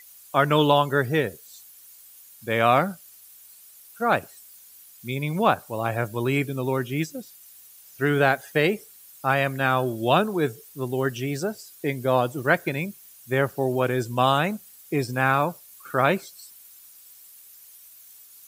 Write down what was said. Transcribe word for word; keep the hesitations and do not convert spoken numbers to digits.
are no longer his. They are Christ. Meaning what? Well, I have believed in the Lord Jesus. Through that faith, I am now one with the Lord Jesus in God's reckoning. Therefore, what is mine is now Christ's.